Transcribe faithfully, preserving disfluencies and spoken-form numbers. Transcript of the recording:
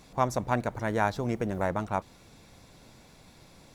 ความสัมพันธ์กับภรรยาช่วงนี้เป็นอย่างไรบ้างครับ